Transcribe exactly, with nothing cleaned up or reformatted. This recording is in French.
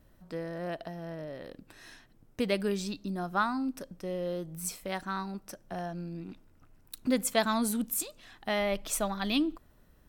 de euh, pédagogie innovante, de différentes, euh, de différents outils euh, qui sont en ligne.